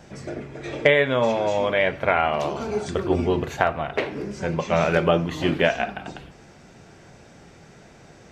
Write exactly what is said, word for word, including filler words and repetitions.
Eno netral berkumpul bersama dan bakal ada bagus juga.